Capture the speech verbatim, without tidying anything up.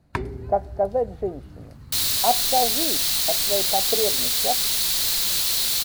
Как сказать женщине: откажись от своей потребности,